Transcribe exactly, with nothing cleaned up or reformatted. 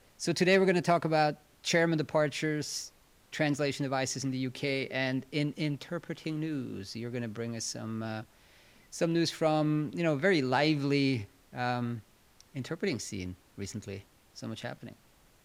So today we're going to talk about chairman departures, translation devices in the U K, and in interpreting news, you're going to bring us some uh, some news from, you know, very lively um, interpreting scene recently. So much happening.